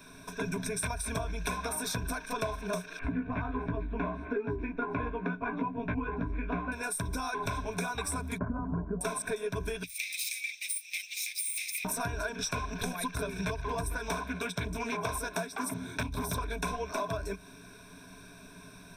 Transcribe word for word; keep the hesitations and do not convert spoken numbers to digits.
Denn du klingst maximal wie ein Kind, das sich im Takt verlaufen hat. Über alles, was du machst, denn es klingt, als wäre Rap ein Job und du hättest gerade deinen ersten Tag und gar nichts hat geklappt. Tanzkarriere wäre Zeilen einen bestimmten Ton zu treffen, doch du hast einen Makel, durch den du nie was erreicht ist. Du triffst zwar den Ton, aber im